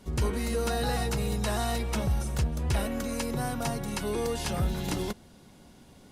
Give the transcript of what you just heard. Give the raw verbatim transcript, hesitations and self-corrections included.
Obi, you let me night, and deny my devotion.